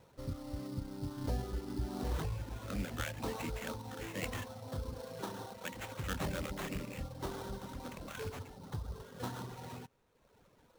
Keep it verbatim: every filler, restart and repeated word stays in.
I'm not grabbing the details of her face, but it's the first time I've seen it, but the last.